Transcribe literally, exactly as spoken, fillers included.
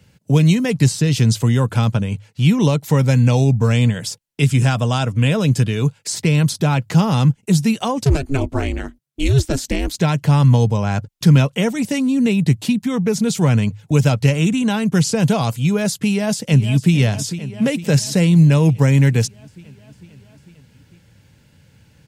When you make decisions for your company, you look for the no-brainers. If you have a lot of mailing to do, Stamps dot com is the ultimate no-brainer. Use the Stamps dot com mobile app to mail everything you need to keep your business running with up to eighty-nine percent off U S P S and U P S. Make the same no-brainer decision.